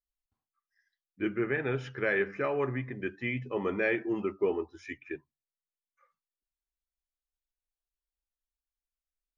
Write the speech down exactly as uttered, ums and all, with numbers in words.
De bewenners krije fjouwer wiken de tiid om in nij ûnderkommen te sykjen.